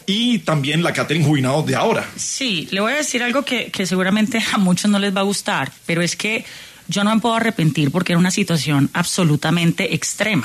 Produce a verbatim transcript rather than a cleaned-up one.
y también la Katherine Juvinado de ahora. Sí, le voy a decir algo que, que seguramente a muchos no les va a gustar, pero es que yo no me puedo arrepentir porque era una situación absolutamente extrema.